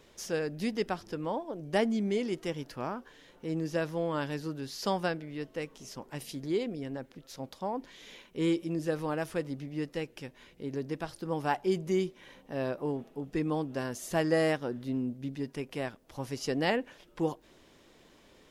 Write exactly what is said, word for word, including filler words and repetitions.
du département d'animer les territoires. Et nous avons un réseau de cent vingt bibliothèques qui sont affiliées, mais il y en a plus de cent trente. Et nous avons à la fois des bibliothèques, et le département va aider euh, au, au paiement d'un salaire d'une bibliothécaire professionnelle pour